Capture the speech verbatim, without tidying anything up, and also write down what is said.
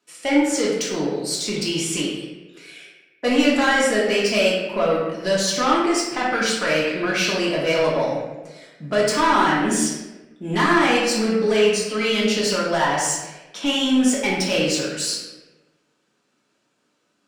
offensive tools to D C, but he advised that they take, quote, the strongest pepper spray commercially available, batons, knives with blades three inches or less, canes, and tasers.